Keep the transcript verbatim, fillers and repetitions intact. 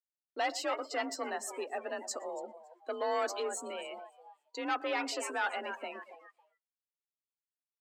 Let your gentleness be evident to all. The Lord is near. Do not be anxious about anything,